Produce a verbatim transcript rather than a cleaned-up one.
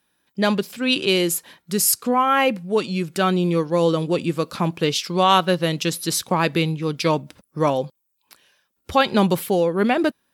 Number three is describe what you've done in your role and what you've accomplished rather than just describing your job role. Point number four, remember